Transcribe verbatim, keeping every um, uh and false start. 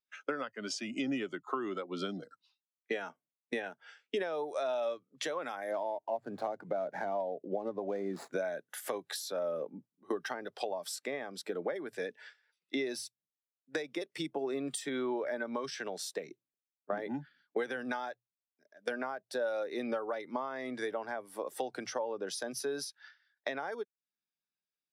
they're not going to see any of the crew that was in there. Yeah. Yeah. You know, uh, Joe and I all often talk about how one of the ways that folks uh, who are trying to pull off scams get away with it is they get people into an emotional state, right? Mm-hmm. Where they're not they're not uh, in their right mind. They don't have full control of their senses. And I would